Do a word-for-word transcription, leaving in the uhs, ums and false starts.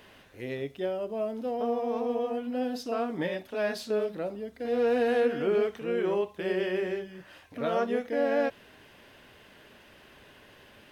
Et qui abandonne sa maîtresse, grand Dieu, quelle cruauté, grand Dieu, quelle